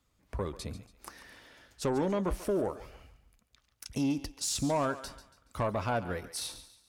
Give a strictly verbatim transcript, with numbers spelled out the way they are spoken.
protein. So rule number four, eat smart carbohydrates.